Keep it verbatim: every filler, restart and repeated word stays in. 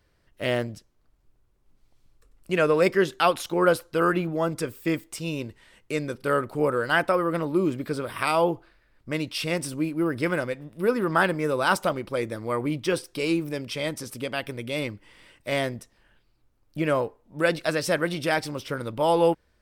And, you know, the Lakers outscored us thirty-one to fifteen in the third quarter. And I thought we were going to lose because of how many chances we, we were giving them. It really reminded me of the last time we played them, where we just gave them chances to get back in the game. And, you know, Reg, as I said, Reggie Jackson was turning the ball over.